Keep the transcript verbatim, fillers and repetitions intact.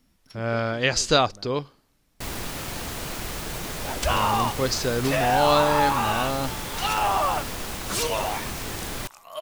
Eh, è astratto? Ah, non può essere l'umore, ma...